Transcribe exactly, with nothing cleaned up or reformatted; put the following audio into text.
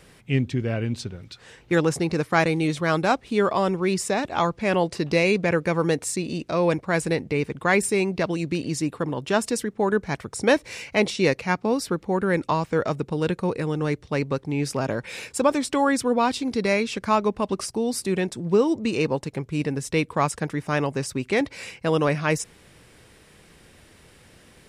into that incident. You're listening to the Friday News Roundup here on Reset. Our panel today, Better Government C E O and President David Greising, W B E Z criminal justice reporter Patrick Smith, and Shia Kapos, reporter and author of the Politico Illinois Playbook newsletter. Some other stories we're watching today. Chicago public school students will be able to compete in the state cross-country final this weekend. Illinois high